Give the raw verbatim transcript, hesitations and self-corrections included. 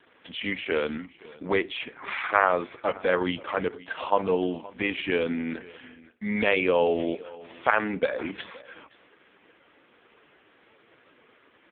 institution which has a very kind of tunnel vision male fan base,